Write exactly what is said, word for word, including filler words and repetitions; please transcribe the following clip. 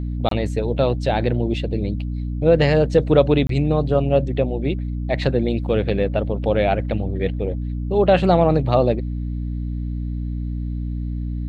বানাইছে ওটা হচ্ছে আগের মুভির সাথে লিঙ্ক। এভাবে দেখা যাচ্ছে পুরাপুরি ভিন্ন জনরার দুইটা মুভি একসাথে লিঙ্ক করে ফেলে, তারপর পরে আরেকটা মুভি বের করে। তো ওটা আসলে আমার অনেক ভালো লাগে।